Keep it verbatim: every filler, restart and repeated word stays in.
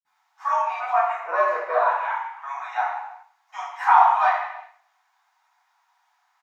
พรุ่งนี้เป็นวันหยุดราชการนะรู้หรือยังหยุดข่าวด้วย